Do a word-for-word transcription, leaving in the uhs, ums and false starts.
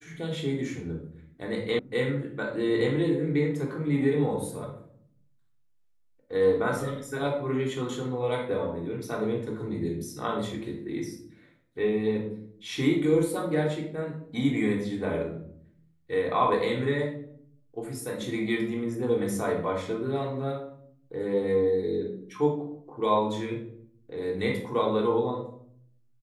konuşurken şeyi düşündüm. Yani em, em, ben- e, Emre dedim benim takım liderim olsa. e, ben senin mesela proje çalışanın olarak devam ediyorum. Sen de benim takım liderimsin. Aynı şirketteyiz. E, Şeyi görsem gerçekten iyi bir yönetici derdim. E, abi Emre ofisten içeri girdiğimizde ve mesai başladığı anda e, çok kuralcı, e, net kuralları olan